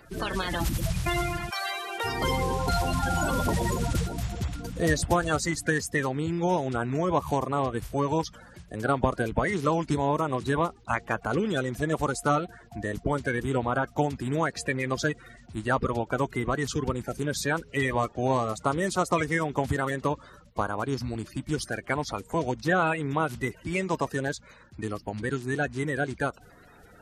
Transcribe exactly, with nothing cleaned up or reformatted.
Formado. España asiste este domingo a una nueva jornada de fuegos en gran parte del país. La última hora nos lleva a Cataluña. El incendio forestal del puente de Vilomara continúa extendiéndose y ya ha provocado que varias urbanizaciones sean evacuadas. También se ha establecido un confinamiento para varios municipios cercanos al fuego. Ya hay más de cien dotaciones de los bomberos de la Generalitat.